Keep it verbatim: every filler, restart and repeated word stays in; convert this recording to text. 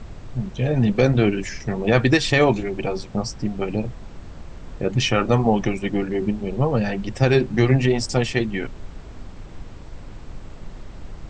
Yani ben de öyle düşünüyorum. Ya bir de şey oluyor birazcık, nasıl diyeyim böyle. Ya dışarıdan mı o gözle görülüyor bilmiyorum ama yani gitarı görünce insan şey diyor.